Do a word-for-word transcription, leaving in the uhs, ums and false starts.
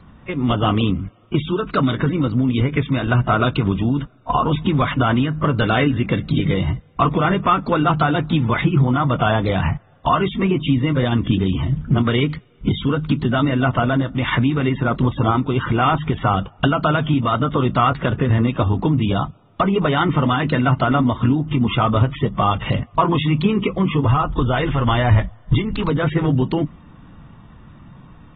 मज़ामीन। इस सूरत का मरकजी मजमून यह है कि इसमें अल्लाह ताला के वजूद और उसकी वहदानियत पर दलाइल जिक्र किए गए हैं और कुरान पाक को अल्लाह ताला की वही होना बताया गया है और इसमें ये चीजें बयान की गई हैं। नंबर एक, इस सूरत की इब्तिदा में अल्लाह ताला ने अपने हबीब अलैहिस्सलातु वस्सलाम को इखलास के साथ अल्लाह ताला की इबादत और इताअत करते रहने का हुक्म दिया और ये बयान फरमाया कि अल्लाह ताला मखलूक की मुशाबहत से पाक है और मुशरिकीन के उन शुबहात को ज़ाइल फरमाया है जिनकी वजह से वो बुतों